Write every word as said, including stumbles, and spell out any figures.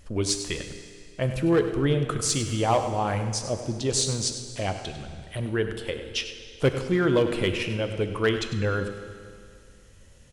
was thin, and through it Brian could see the outlines of the Disson's abdomen and rib cage, the clear location of the great nerve